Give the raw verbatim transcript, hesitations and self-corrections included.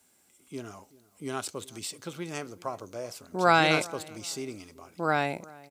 you know, you're not supposed to be, because we didn't have the proper bathrooms. Right. You're not supposed to be seating anybody. Right.